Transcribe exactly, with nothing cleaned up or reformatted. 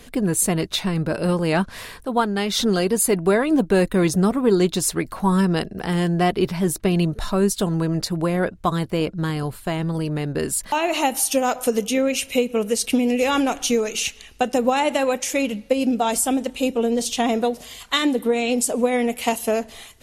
in the Senate chamber earlier. The One Nation leader said wearing the burqa is not a religious requirement and that it has been imposed on women to wear it by their male family members. I have stood up for the Jewish people of this community. I'm not Jewish, but the way they were treated even by some of the people in this chamber and the Greens wearing a kafir,